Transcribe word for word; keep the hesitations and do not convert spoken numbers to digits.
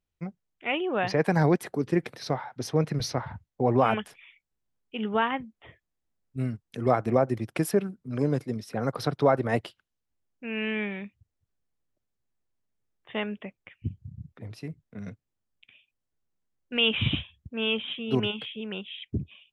ايوه. وساعتها انا هويتك وقلت لك انت صح، بس هو انت مش صح، هو ما- الوعد. الوعد. امم الوعد الوعد بيتكسر من غير ما يتلمس، يعني انا كسرت وعدي معاكي. امم فهمتك. فهمتي؟ امم ماشي ماشي دورك. ماشي ماشي.